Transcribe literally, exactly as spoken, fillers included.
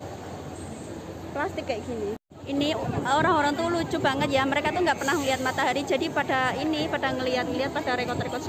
plastik kayak gini. Ini orang-orang tuh lucu banget ya, mereka tuh nggak pernah ngeliat matahari, jadi pada ini pada ngeliat-ngeliat pada rekod-rekod